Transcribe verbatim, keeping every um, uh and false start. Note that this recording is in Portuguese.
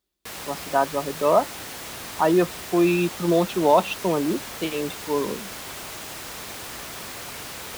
as cidades ao redor. Aí eu fui pro Monte Washington ali, tem tipo